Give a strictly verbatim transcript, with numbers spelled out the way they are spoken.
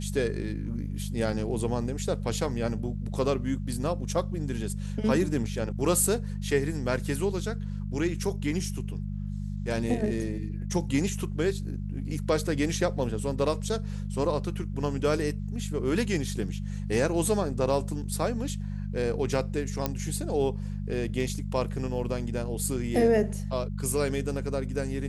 İşte yani o zaman demişler paşam yani bu bu kadar büyük biz ne yap uçak mı indireceğiz? Hı. Hayır demiş yani burası şehrin merkezi olacak. Burayı çok geniş tutun. Yani evet. e, çok geniş tutmaya ilk başta geniş yapmamışlar. Sonra daraltmışlar. Sonra Atatürk buna müdahale etmiş ve öyle genişlemiş. Eğer o zaman daraltılsaymış e, o cadde şu an düşünsene o e, Gençlik Parkı'nın oradan giden o Sığı'ya evet. Kızılay Meydanı'na kadar giden yerin